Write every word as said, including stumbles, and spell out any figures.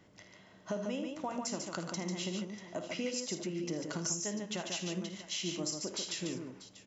Her main point of contention appears to be the constant judgment she was put through.